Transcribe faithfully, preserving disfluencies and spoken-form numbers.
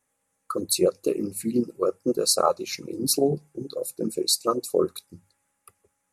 Konzerte in vielen Orten der Sardischen Insel und auf dem Festland folgten.